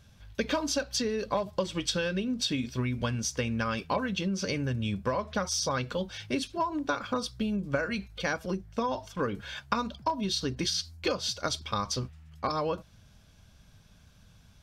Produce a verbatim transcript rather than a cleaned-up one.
The concept of us returning to three Wednesday night origins in the new broadcast cycle is one that has been very carefully thought through and obviously discussed as part of our